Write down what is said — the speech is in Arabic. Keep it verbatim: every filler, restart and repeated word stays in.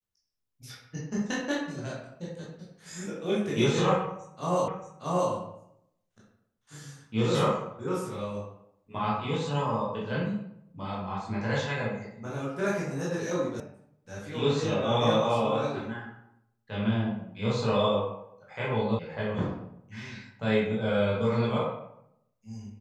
لأ. قُلت إيه؟ يسرى؟ آه، آه. يسرى؟ يسرا، يسرا آه. مع يسرا بتغني؟ ما ما سمعتلهاش حاجة قبل كده. ما أنا قُلت لك إن نادر أوي بس ده في يسرا أغنية ليها اه مشهورة اه أوي. تمام. تمام يسرا اه. طب حلو والله حلو. إمم. طيب آه دور انا بقى. إمم.